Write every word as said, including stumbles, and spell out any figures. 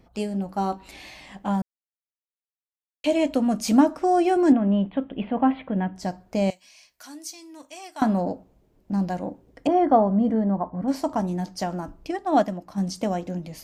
っていうのが、あけれども字幕を読むのにちょっと忙しくなっちゃって、肝心の映画の、なんだろう、映画を見るのがおろそかになっちゃうなっていうのはでも感じてはいるんです